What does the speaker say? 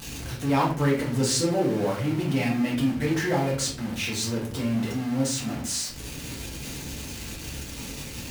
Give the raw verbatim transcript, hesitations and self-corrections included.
the outbreak of the Civil War, he began making patriotic speeches that gained enlistments.